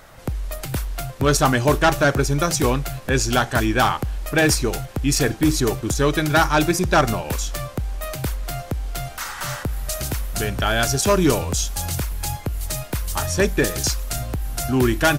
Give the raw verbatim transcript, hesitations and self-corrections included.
Nuestra mejor carta de presentación es la calidad, precio y servicio que usted obtendrá al visitarnos. Venta de accesorios, aceites, lubricantes.